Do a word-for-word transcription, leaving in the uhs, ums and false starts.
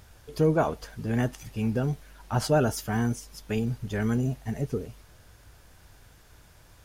Throughout the United Kingdom, as well as France, Spain, Germany and Italy.